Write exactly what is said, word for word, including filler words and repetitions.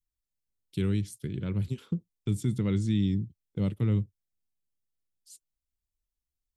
Quiero este, ir al baño. Entonces, ¿te parece si te marco luego?